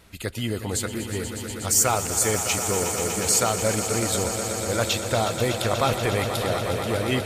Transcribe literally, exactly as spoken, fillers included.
Significative, come sapete, Assad, l'esercito di Assad ha ripreso la città vecchia, la parte vecchia di Aleppo.